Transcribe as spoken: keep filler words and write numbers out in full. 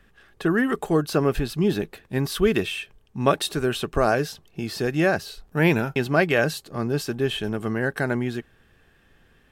to re-record some of his music in Swedish. Much to their surprise, he said yes. Reine is my guest on this edition of Americana Music.